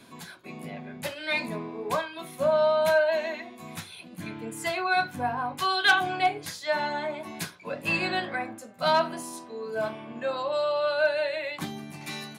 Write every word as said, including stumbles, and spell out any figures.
We've never been ranked number one before. You can say we're a proud Bulldog nation. We're even ranked above the school up north.